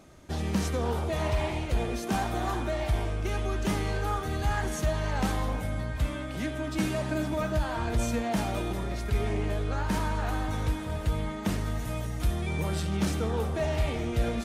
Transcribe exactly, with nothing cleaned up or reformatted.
Estou bem, eu estou tão bem, que podia iluminar o céu, que podia transbordar o céu com estrelas. Hoje estou bem, eu